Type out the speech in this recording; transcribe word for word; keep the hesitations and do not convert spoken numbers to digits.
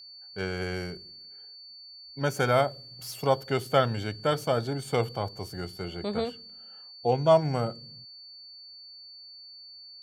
Ee, mesela surat göstermeyecekler, sadece bir sörf tahtası gösterecekler. Hı hı. Ondan mı